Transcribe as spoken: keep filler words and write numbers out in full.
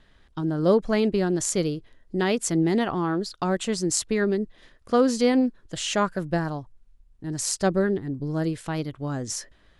On the low plain beyond the city, knights and men-at-arms, archers and spearmen, closed in the shock of battle, and a stubborn and bloody fight it was.